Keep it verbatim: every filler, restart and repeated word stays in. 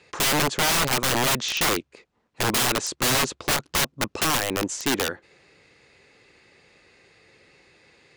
Promontory have our mid shake, and by the spurs plucked up the pine and cedar.